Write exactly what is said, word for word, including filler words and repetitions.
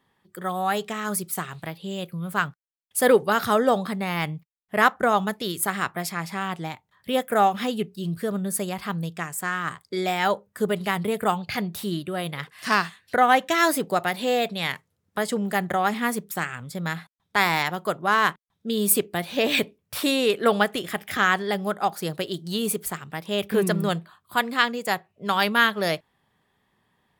หนึ่งร้อยเก้าสิบสามประเทศคุณผู้ฟังสรุปว่าเขาลงคะแนนรับรองมติสหประชาชาติและเรียกร้องให้หยุดยิงเพื่อมนุษยธรรมในกาซาแล้วคือเป็นการเรียกร้องทันทีด้วยนะค่ะหนึ่งร้อยเก้าสิบกว่าประเทศเนี่ยประชุมกันหนึ่งร้อยห้าสิบสามใช่ไหมแต่ปรากฏว่ามีสิบประเทศที่ลงมติคัดค้านและงดออกเสียงไปอีกยี่สิบสามประเทศคือจำนวนค่อนข้างที่จะน้อยมากเลย